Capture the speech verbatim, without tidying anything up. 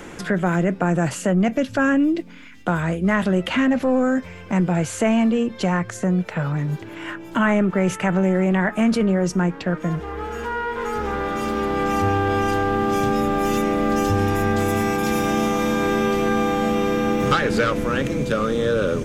It's provided by the Snippet Fund, by Natalie Canavore, and by Sandy Jackson Cohen. I am Grace Cavalieri, and our engineer is Mike Turpin. Hi, it's Al Franken telling you to